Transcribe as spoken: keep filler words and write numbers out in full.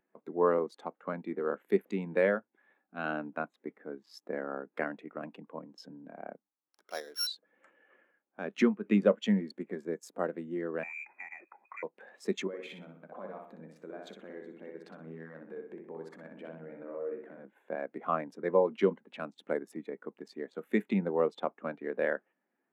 of the world's top twenty, there are fifteen there, and that's because there are guaranteed ranking points, and uh, the players uh, jump at these opportunities because it's part of a year-round situation, and quite often it's the lesser players who play this time of year, and the big boys come out in January and they're already kind of uh, behind. So they've all jumped at the chance to play the C J Cup this year. So fifteen of the world's top twenty are there.